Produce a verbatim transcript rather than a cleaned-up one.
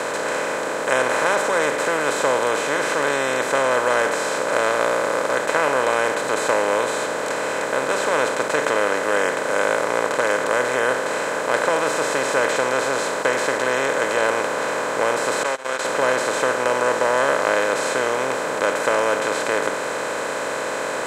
And halfway through the solos, usually a fellow writes uh, a counter line to the solos. And this one is particularly great. Uh, I'm going to play it right here. I call this the C section. This is basically, again, once the soloist plays a certain number of bar, I assume that fella just gave a